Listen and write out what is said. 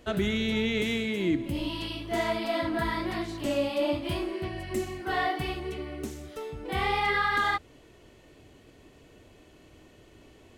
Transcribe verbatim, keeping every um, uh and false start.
हबीब भीतर मनुष्य के दिन ब दिन नया